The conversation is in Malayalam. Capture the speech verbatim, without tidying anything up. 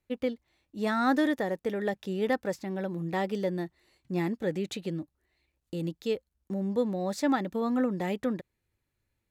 വീട്ടിൽ യാതൊരു തരത്തിലുള്ള കീടപ്രശ്നങ്ങളും ഉണ്ടാകില്ലെന്ന് ഞാൻ പ്രതീക്ഷിക്കുന്നു. എനിക്ക് മുമ്പ് മോശം അനുഭവങ്ങൾ ഉണ്ടായിട്ടുണ്ട്.